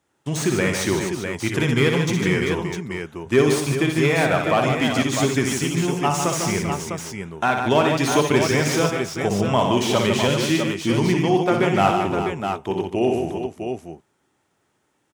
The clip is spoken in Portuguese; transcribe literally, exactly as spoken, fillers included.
Um silêncio, e tremeram de medo. Deus interviera para impedir o seu desígnio assassino. A glória de sua presença, como uma luz chamejante, iluminou o tabernáculo. Todo o povo